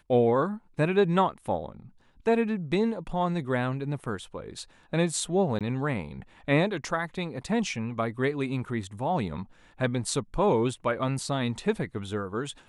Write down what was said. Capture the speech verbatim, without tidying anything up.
or that it had not fallen, that it had been upon the ground in the first place, and had swollen in rain, and, attracting attention by greatly increased volume, had been supposed by unscientific observers